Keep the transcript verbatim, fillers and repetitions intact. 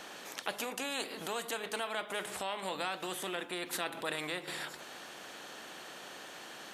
क्योंकि दोस्त जब इतना बड़ा प्लेटफॉर्म होगा, दो सौ लड़के एक साथ पढ़ेंगे,